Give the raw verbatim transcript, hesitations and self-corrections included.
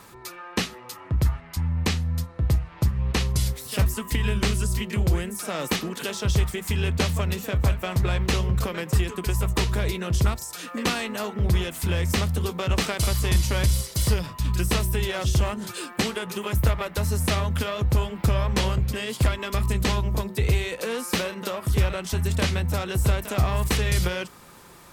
Ich hab so viele Loses wie du Wins hast. Gut recherchiert, wie viele davon ich verpeilt waren, bleiben dumm kommentiert. Du bist auf Kokain und Schnaps, in meinen Augen weird flex. Mach darüber doch einfach zehn Tracks. Das hast du ja schon, Bruder, du weißt aber, das ist Soundcloud Punkt com und nicht keiner macht den Drogen Punkt de ist. Wenn doch, ja, dann stellt sich dein mentales Seite auf, David.